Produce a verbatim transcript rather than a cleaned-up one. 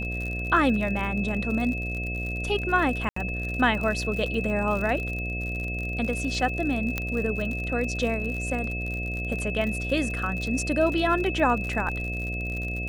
I'm your man, gentlemen. Take my cab. My horse will get you there all right." And as he shut them in, with a wink towards Jerry, said, "It's against his conscience to go beyond a jog trot."